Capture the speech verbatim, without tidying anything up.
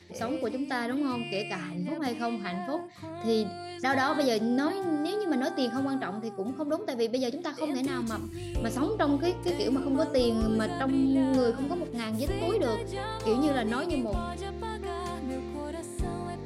Cuộc sống của chúng ta, đúng không? Kể cả hạnh phúc hay không hạnh phúc thì đâu đó bây giờ nói nếu như mà nói tiền không quan trọng thì cũng không đúng, tại vì bây giờ chúng ta không thể nào mà mà sống trong cái cái kiểu mà không có tiền, mà trong người không có một ngàn dính túi được, kiểu như là nói như một